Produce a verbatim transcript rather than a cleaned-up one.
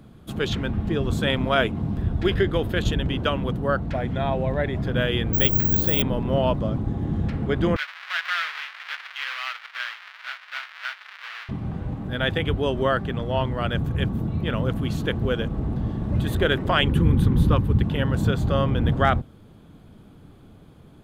Fishermen feel the same way. We could go fishing and be done with work by now already today and make the same or more, but we're doing it primarily to get the gear out of the bay. That, that, that's the goal. And I think it will work in the long run if, if you know, if we stick with it. Just got to fine tune some stuff with the camera system and the grapple.